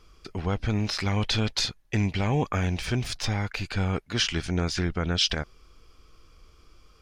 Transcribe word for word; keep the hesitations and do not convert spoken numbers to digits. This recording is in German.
Weapons lautet in Blau ein fünfzackiger, geschliffener silberner Stern.